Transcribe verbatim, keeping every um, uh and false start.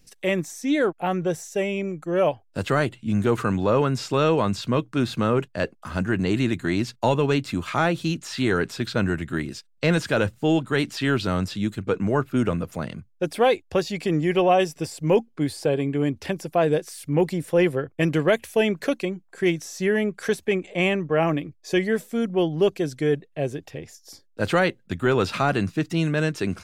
and sear on the same grill. That's right. You can go from low and slow on smoke boost mode at one hundred eighty degrees all the way to high heat sear at six hundred degrees. And it's got a full grate sear zone so you can put more food on the flame. That's right. Plus, you can utilize the smoke boost setting to intensify that smoky flavor. And direct flame cooking creates searing, crisping, and browning, so your food will look as good as it tastes. That's right. The grill is hot in fifteen minutes and